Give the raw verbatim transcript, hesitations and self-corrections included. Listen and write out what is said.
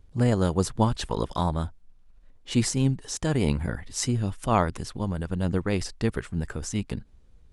Layla was watchful of Alma. She seemed studying her to see how far this woman of another race differed from the Kosekin.